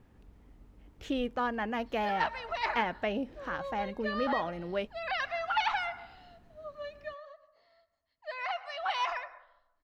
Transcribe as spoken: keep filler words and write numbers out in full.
ทีตอนนั้นนะแกแอบไปหาแฟนกูยังไม่บอกเลยนะเว้ย